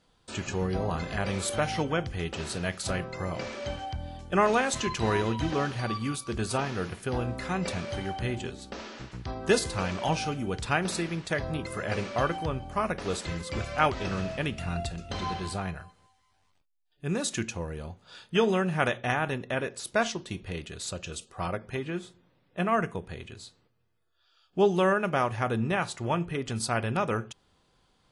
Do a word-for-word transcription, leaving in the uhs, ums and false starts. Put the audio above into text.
Tutorial on adding special web pages in Excite Pro. In our last tutorial, you learned how to use the designer to fill in content for your pages. This time, I'll show you a time-saving technique for adding article and product listings without entering any content into the designer. In this tutorial, you'll learn how to add and edit specialty pages such as product pages and article pages. We'll learn about how to nest one page inside another